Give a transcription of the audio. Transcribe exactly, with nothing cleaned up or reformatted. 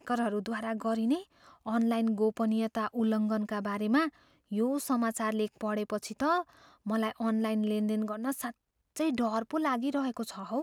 ह्याकरहरूद्वारा गरिने अनलाइन गोपनीयता उल्लङ्घनका बारेमा यो समाचार लेख पढेपछि त मलाई अनलाइन लेनदेन गर्न साँच्चै डर पो लागिरहेको छ हौ।